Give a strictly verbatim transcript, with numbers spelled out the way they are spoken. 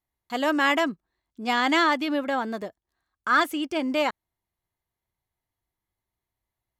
Hello madam, ഞാനാ ആദ്യം ഇവിടെ വന്നത്. ആ സീറ്റ് എന്റെയാ.